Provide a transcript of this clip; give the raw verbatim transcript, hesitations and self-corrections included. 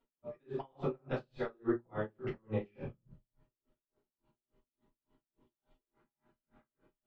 but is also not necessarily required for termination.